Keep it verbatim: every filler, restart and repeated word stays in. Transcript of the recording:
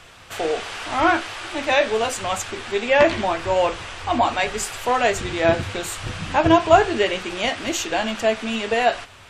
four. Alright, okay, well that's a nice quick video. My god, I might make this Friday's video because I haven't uploaded anything yet, and this should only take me about